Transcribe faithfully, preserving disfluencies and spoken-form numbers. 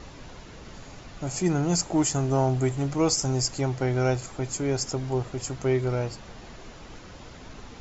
афина мне скучно дома быть не просто ни с кем поиграть в хочу я с тобой хочу поиграть